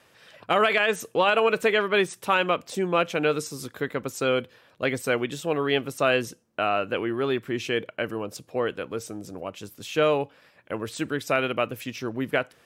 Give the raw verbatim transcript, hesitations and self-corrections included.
All right, guys. Well, I don't want to take everybody's time up too much. I know this is a quick episode. Like I said, we just want to reemphasize uh, that we really appreciate everyone's support that listens and watches the show, and we're super excited about the future. We've got